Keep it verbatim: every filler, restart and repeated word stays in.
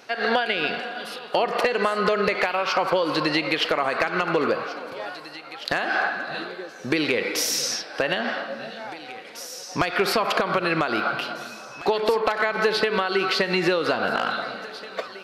মানি অর্থের মানদণ্ডে কারা সফল যদি জিজ্ঞেস করা হয় কার নাম বলবেন? হ্যাঁ, বিল গেটস, তাই না? মাইক্রোসফট কোম্পানির মালিক, কত টাকার যে সে মালিক সে নিজেও জানে না।